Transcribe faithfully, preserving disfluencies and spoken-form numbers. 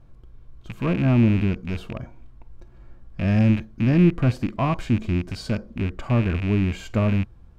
So for right now, I'm going to do it this way. And then you press the Option key to set your target of where you're starting.